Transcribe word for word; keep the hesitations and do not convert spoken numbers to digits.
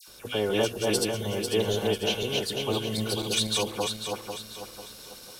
Проявлять позитивные изменения в отношении использования космического пространства.